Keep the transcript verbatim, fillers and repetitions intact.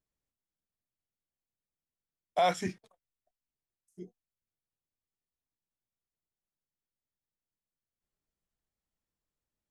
Ah, sí. Sí.